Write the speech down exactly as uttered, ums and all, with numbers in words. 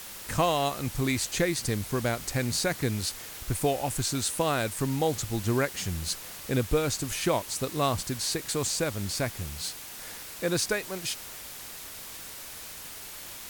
Car and police chased him for about ten seconds before officers fired from multiple directions in a burst of shots that lasted six or seven seconds. In a statement...